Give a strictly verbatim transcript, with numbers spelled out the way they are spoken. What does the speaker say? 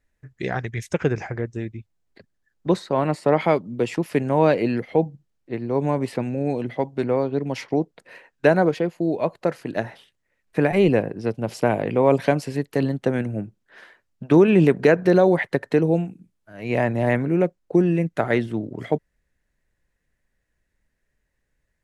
يعني بيفتقد الحاجات زي دي. بص، هو انا الصراحه بشوف ان هو الحب اللي هما بيسموه الحب اللي هو غير مشروط، ده انا بشايفه اكتر في الاهل، في العيله ذات نفسها، اللي هو الخمسه سته اللي انت منهم، دول اللي بجد لو احتجت لهم يعني هيعملوا لك كل اللي انت عايزه. والحب